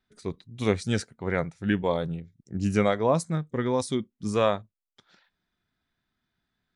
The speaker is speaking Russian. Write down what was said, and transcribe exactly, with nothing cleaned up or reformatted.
Кто-то, ну, то есть несколько вариантов. Либо они единогласно проголосуют за